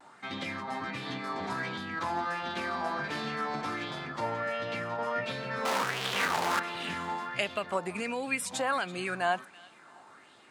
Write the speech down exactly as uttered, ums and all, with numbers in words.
E pa podignimo uvis čela, mi junaci.